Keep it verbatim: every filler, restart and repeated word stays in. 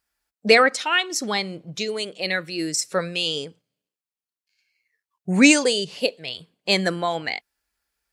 there are times when doing interviews for me really hit me in the moment.